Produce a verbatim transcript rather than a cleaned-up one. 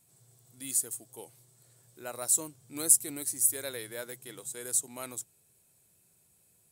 Dice Foucault, la razón no es que no existiera la idea de que los seres humanos